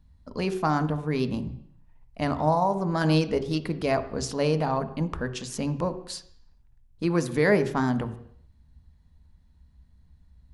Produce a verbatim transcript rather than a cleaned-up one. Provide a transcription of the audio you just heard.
fond of reading, and all the money that he could get was laid out in purchasing books. He was very fond of